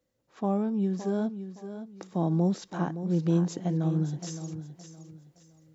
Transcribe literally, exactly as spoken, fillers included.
Forum user, for most part, remains anonymous.